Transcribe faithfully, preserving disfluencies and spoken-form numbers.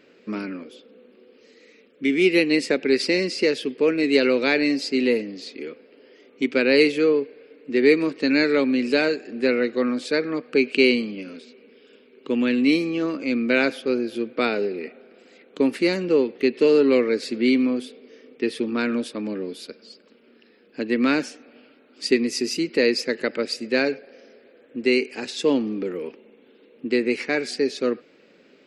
manos. Vivir en esa presencia supone dialogar en silencio y para ello debemos tener la humildad de reconocernos pequeños, como el niño en brazos de su padre, confiando que todo lo recibimos de sus manos amorosas. Además, se necesita esa capacidad de asombro, de dejarse sorprender